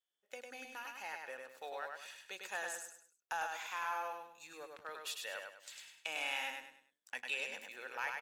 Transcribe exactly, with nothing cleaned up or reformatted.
they may not have been before because of how you approach them. And again, if you're like